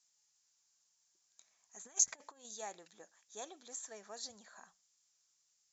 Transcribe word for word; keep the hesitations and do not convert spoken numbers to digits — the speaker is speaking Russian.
а знаешь какую я люблю я люблю своего жениха